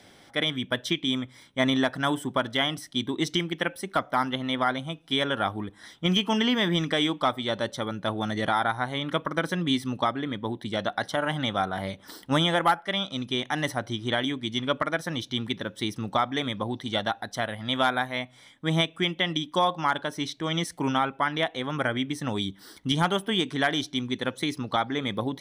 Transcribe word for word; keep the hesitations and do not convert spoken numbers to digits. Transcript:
करें विपक्षी टीम यानी लखनऊ सुपर जायंट्स की, तो इस टीम की तरफ से कप्तान रहने वाले हैं के एल राहुल। इनकी कुंडली में भी इनका योग काफ़ी ज़्यादा अच्छा बनता हुआ नजर आ रहा है। इनका प्रदर्शन भी इस मुकाबले में बहुत ही ज़्यादा अच्छा रहने वाला है। वहीं अगर बात करें इनके अन्य साथी खिलाड़ियों की जिनका प्रदर्शन इस टीम की तरफ से इस मुकाबले में बहुत ही ज़्यादा अच्छा रहने वाला है, वे हैं Quinton de Kock, Marcus Stoinis, Krunal Pandya एवं रवि बिश्नोई। जी हाँ दोस्तों, ये खिलाड़ी इस टीम की तरफ से इस मुकाबले में बहुत